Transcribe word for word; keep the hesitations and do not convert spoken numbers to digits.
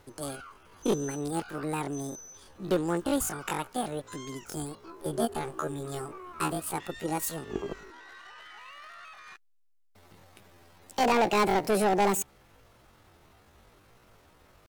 une manière pour l'armée de montrer son caractère républicain et d'être en communion avec sa population. Et dans le cadre toujours de la